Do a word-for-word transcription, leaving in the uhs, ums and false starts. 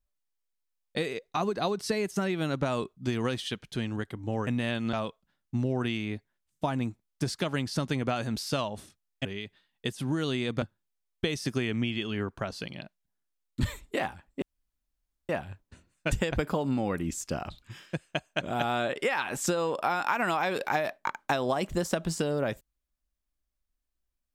It, I would I would say it's not even about the relationship between Rick and Morty, and then about Morty finding discovering something about himself. It's really about basically immediately repressing it. yeah, yeah, typical Morty stuff. Uh, yeah, so uh, I don't know. I I I like this episode. I